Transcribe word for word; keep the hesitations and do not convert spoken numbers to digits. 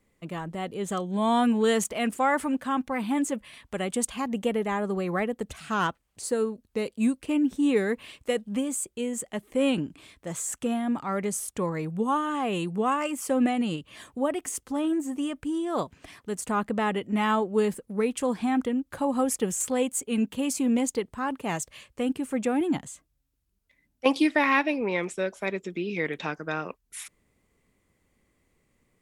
God, that is a long list and far from comprehensive, but I just had to get it out of the way right at the top so that you can hear that this is a thing. The scam artist story. Why? Why so many? What explains the appeal? Let's talk about it now with Rachel Hampton, co-host of Slate's In Case You Missed It podcast. Thank you for joining us. Thank you for having me. I'm so excited to be here to talk about